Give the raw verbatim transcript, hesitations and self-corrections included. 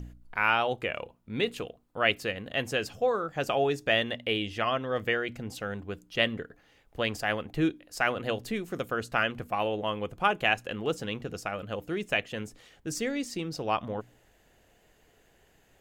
I'll go. Mitchell writes in and says, horror has always been a genre very concerned with gender. Playing Silent, two, Silent Hill two for the first time to follow along with the podcast and listening to the Silent Hill three sections, the series seems a lot more